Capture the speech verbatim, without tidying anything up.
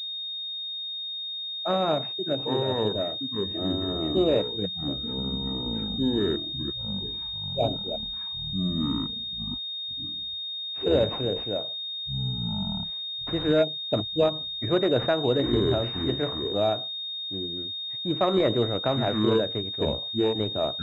啊，是的，是的，是的，对对这样子啊，是的是的是的。其实怎么说？你说这个三国的形成，其实和嗯，一方面就是刚才说的这种那个。